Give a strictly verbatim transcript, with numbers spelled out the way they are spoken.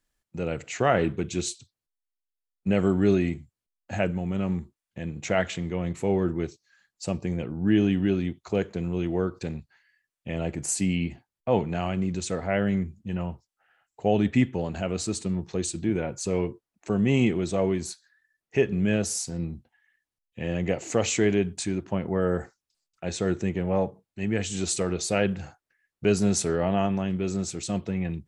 that I've tried, but just never really had momentum and traction going forward with something that really, really clicked and really worked. And, and I could see, oh, now I need to start hiring, you know, quality people and have a system in place to do that. So for me, it was always hit and miss. And, and I got frustrated to the point where I started thinking, well, maybe I should just start a side business or an online business or something. And,